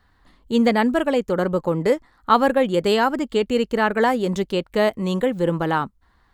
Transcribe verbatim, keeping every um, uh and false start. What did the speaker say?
இந்த நண்பர்களைத் தொடர்புகொண்டு, அவர்கள் எதையாவது கேட்டிருக்கிறார்களா என்று கேட்க நீங்கள் விரும்பலாம்.